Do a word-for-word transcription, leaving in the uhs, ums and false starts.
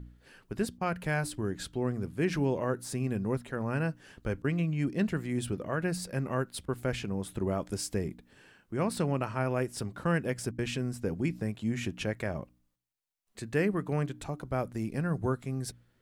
With this podcast, we're exploring the visual art scene in North Carolina by bringing you interviews with artists and arts professionals throughout the state. We also want to highlight some current exhibitions that we think you should check out. Today, we're going to talk about the inner workings